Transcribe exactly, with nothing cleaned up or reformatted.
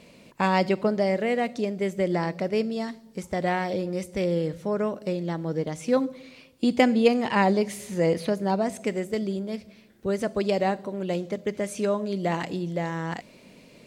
A Yoconda Herrera, quien desde la Academia estará en este foro en la moderación, y también a Alex Suárez Navas, que desde el I N E pues apoyará con la interpretación y la, y la